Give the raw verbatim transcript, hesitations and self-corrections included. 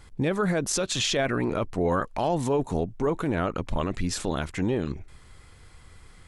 Never had such a shattering uproar, all vocal, broken out upon a peaceful afternoon.